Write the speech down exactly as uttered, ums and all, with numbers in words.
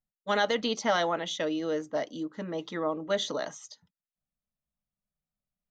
One other detail I want to show you is that you can make your own wish list.